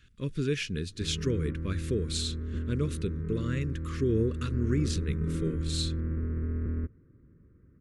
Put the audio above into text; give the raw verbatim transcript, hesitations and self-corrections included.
Opposition is destroyed by force, and often blind, cruel, unreasoning force.